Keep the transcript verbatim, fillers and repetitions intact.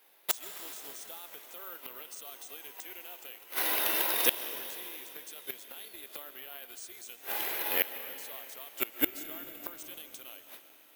Youkilis will stop at third. The Red Sox lead it two to nothing. Ortiz picks up his ninetieth R B I of the season. The Red Sox off to a good start in the first inning tonight.